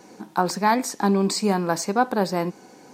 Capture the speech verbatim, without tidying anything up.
Els galls anuncien la seva presència